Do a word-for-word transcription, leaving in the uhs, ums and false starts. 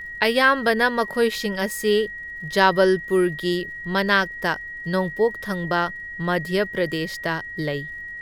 ꯑꯌꯥꯝꯕꯅ ꯃꯈꯣꯏꯁꯤꯡ ꯑꯁꯤ ꯖꯕꯜꯄꯨꯔꯒꯤ ꯃꯅꯥꯛꯇ ꯅꯣꯡꯄꯣꯛ ꯊꯪꯕ ꯃꯙ꯭ꯌ ꯄ꯭ꯔꯗꯦꯁꯇ ꯂꯩ꯫